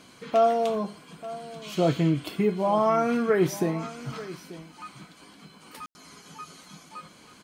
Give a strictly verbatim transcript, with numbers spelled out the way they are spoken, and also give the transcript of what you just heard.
Oh, so I can keep on racing.